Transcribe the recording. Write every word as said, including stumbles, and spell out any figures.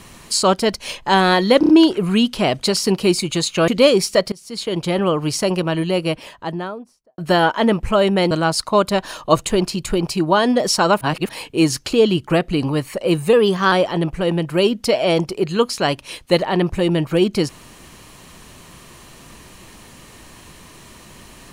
Sorted. Uh, let me recap, just in case you just joined. Today, Statistician General Risenge Maluleke announced the unemployment in the last quarter of twenty twenty-one. South Africa is clearly grappling with a very high unemployment rate, and it looks like that unemployment rate is